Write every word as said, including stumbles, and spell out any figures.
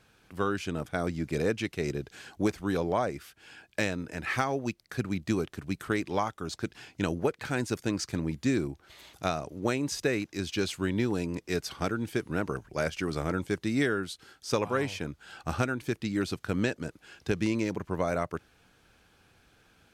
version of how you get educated with real life, and and how we could we do it? Could we create lockers? Could you know what kinds of things can we do? Uh, Wayne State is just renewing its one hundred fifty. Remember, last year was one hundred fifty years celebration. Wow. one hundred fifty years of commitment to being able to provide opportunity.